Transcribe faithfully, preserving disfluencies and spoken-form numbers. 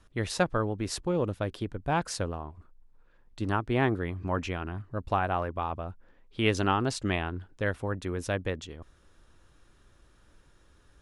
Your supper will be spoiled if I keep it back so long." "Do not be angry, Morgiana," replied Ali Baba. "He is an honest man, therefore do as I bid you."